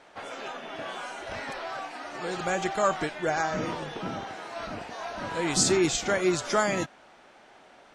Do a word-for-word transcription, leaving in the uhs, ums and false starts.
Play the magic carpet ride. There you see Strays trying to